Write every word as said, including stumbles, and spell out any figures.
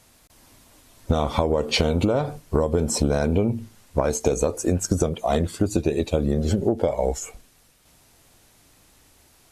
Nach Howard Chandler, Robbins Landon weist der Satz insgesamt Einflüsse der italienischen Oper auf.